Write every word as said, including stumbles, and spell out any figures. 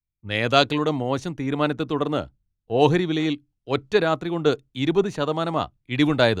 നേതാക്കളുടെ മോശം തീരുമാനത്തെ തുടർന്ന് ഓഹരി വിലയിൽ ഒറ്റ രാത്രികൊണ്ട് ഇരുപത് ശതമാനമാ ഇടിവുണ്ടായത്.